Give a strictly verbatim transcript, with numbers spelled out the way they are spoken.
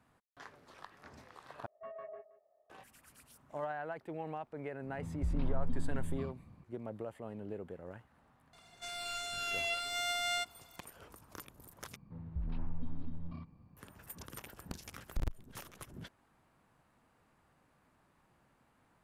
All right, I like to warm up and get a nice easy jog to center field. Get my blood flowing a little bit, all right?